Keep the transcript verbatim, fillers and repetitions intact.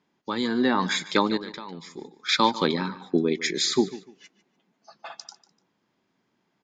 完颜亮使刁念的丈夫烧和牙互为直宿。